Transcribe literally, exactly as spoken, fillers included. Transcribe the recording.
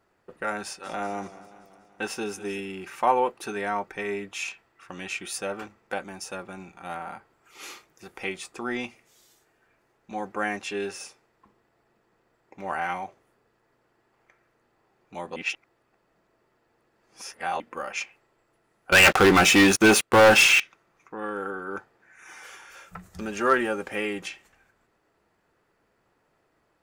Guys, um, this is the follow-up to the Owl page from issue seven, Batman seven. Uh, this is page three. More branches, more owl, more scalp brush. I think I pretty much used this brush for the majority of the page.